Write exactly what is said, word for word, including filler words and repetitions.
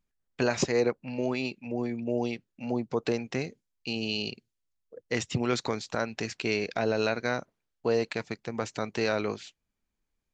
placer muy, muy, muy, muy potente y estímulos constantes que a la larga puede que afecten bastante a los